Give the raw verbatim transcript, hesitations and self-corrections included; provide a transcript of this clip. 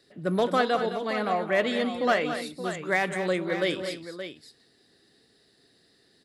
The multi-level plan already in place was gradually released.